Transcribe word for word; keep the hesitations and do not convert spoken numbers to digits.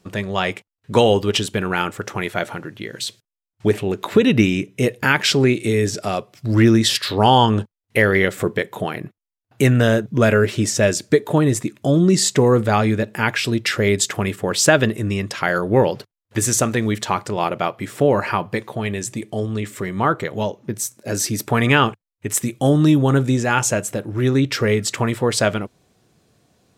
something like gold, which has been around for twenty-five hundred years. With liquidity, it actually is a really strong area for Bitcoin. In the letter, he says, Bitcoin is the only store of value that actually trades twenty-four seven in the entire world. This is something we've talked a lot about before, how Bitcoin is the only free market. Well, it's, as he's pointing out, it's the only one of these assets that really trades twenty-four seven.